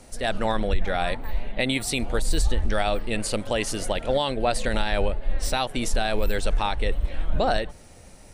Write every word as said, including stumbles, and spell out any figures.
It's abnormally dry, and you've seen persistent drought in some places like along western Iowa, southeast Iowa, there's a pocket, but